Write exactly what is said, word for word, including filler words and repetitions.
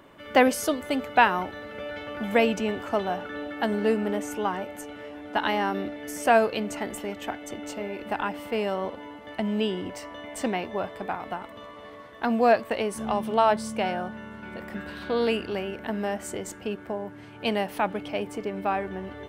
There is something about radiant colour and luminous light that I am so intensely attracted to that I feel a need to make work about that. And work that is of large scale, that completely immerses people in a fabricated environment.